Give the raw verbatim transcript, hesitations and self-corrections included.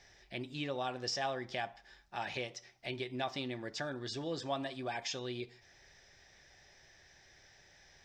and eat a lot of the salary cap uh, hit and get nothing in return. Rasul is one that you actually